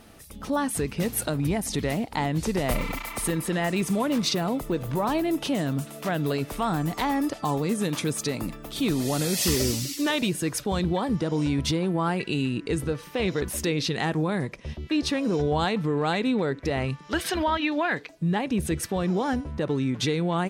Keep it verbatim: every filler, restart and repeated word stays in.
Classic hits of yesterday and today. Cincinnati's Morning Show with Brian and Kim. Friendly, fun, and always interesting. Q one oh two. ninety-six point one W J Y E is the favorite station at work, featuring the wide variety workday. Listen while you work. ninety-six point one W J Y E.